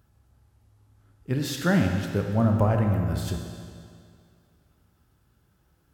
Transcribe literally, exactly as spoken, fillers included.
It is strange that one abiding in the